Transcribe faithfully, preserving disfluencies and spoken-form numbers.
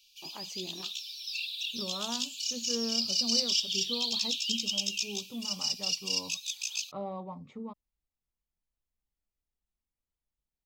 二次元了？有啊，就是好像我也有看，比如说我还挺喜欢的一部动漫嘛，叫做呃网球王。